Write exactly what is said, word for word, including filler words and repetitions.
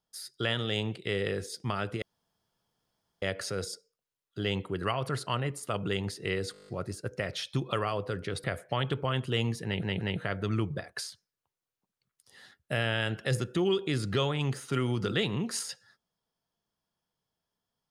LAN link is multi-access link with routers on it. Sublinks is what is attached to a router. Just have point-to-point links, and then you have the loopbacks. And as the tool is going through the links,